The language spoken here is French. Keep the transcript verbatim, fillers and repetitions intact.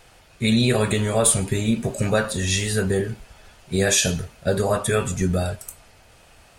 Élie regagnera son pays pour combattre Jézabel et Achab, adorateurs du dieu Baal.